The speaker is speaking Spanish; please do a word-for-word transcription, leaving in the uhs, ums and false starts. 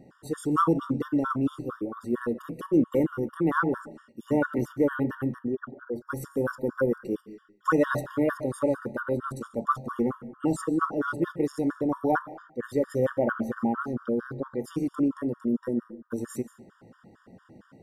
Necesito entender a mí, digamos, yo de qué te entiendo, de qué me hablas. Y sea principalmente entendido después te das cuenta de que fue de las primeras consolas que tal vez nuestros papás tuvieron. No sé, no, el dos mil precisamente no jugaba, pero sí acceder para mis hermanos, entonces creo que sí, Nintendo, Nintendo, entonces sí.